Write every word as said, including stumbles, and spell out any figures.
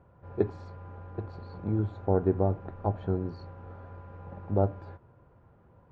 It's it's used for debug options, but